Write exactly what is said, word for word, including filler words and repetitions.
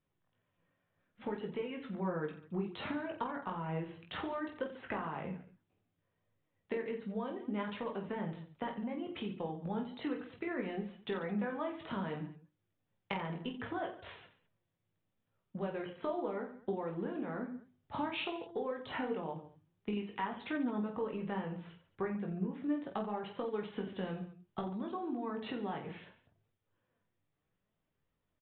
For today's word, we turn our eyes toward the sky. There is one natural event that many people want to experience during their lifetime: an eclipse. Whether solar or lunar, partial or total, these astronomical events bring the movement of our solar system a little more to life.